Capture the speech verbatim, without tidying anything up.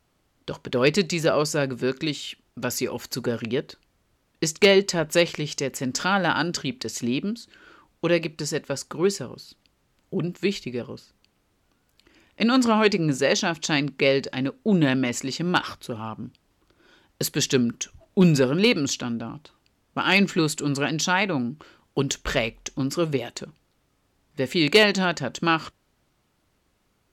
Doch bedeutet diese Aussage wirklich, was sie oft suggeriert? Ist Geld tatsächlich der zentrale Antrieb des Lebens oder gibt es etwas Größeres und Wichtigeres? In unserer heutigen Gesellschaft scheint Geld eine unermessliche Macht zu haben. Es bestimmt unseren Lebensstandard, beeinflusst unsere Entscheidungen und prägt unsere Werte. Wer viel Geld hat, hat Macht.